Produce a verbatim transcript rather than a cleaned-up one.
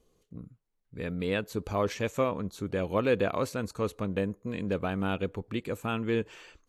Wer mehr zu Paul Scheffer und zu der Rolle der Auslandskorrespondenten in der Weimarer Republik erfahren will,